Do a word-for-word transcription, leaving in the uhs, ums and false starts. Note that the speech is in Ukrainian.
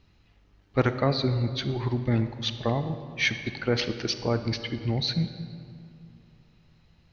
Переказуємо цю грубеньку справу, щоб підкреслити складність відносин